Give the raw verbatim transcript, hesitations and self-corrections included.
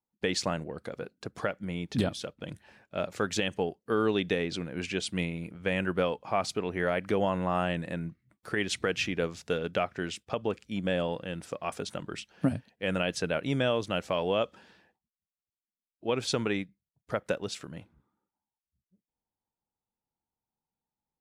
baseline work of it to prep me to yep. do something. Uh, for example, early days when it was just me, Vanderbilt Hospital here, I'd go online and create a spreadsheet of the doctor's public email and f- office numbers. Right. And then I'd send out emails and I'd follow up. What if somebody prepped that list for me?